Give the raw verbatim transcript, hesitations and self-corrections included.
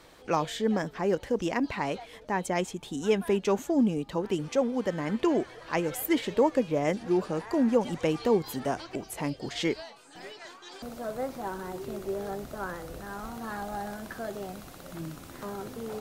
老师们还有特别安排，大家一起体验非洲妇女头顶重物的难度，还有四十多个人如何共用一杯豆子的午餐故事。有的小孩裙子很短，然后他们很可怜。嗯。